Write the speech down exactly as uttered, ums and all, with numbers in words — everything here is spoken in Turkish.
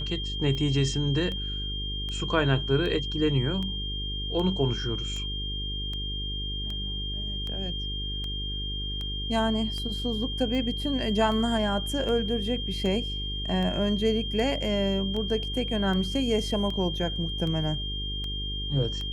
felaket neticesinde su kaynakları etkileniyor. Onu konuşuyoruz. Hı hı, evet, evet. Yani susuzluk tabii bütün canlı hayatı öldürecek bir şey. Ee, öncelikle e, buradaki tek önemli şey yaşamak olacak muhtemelen. Evet.